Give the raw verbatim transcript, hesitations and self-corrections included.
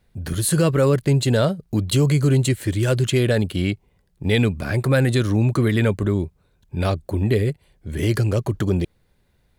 దురుసుగా ప్రవర్తించిన ఉద్యోగి గురించి ఫిర్యాదు చేయడానికి నేను బ్యాంక్ మేనేజర్ రూముకు వెళ్ళినప్పుడు నా గుండె వేగంగా కొట్టుకుంది.